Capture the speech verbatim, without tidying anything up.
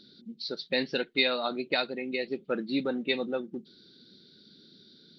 suspense रख के आगे क्या करेंगे, ऐसे फर्जी बन के मतलब कुछ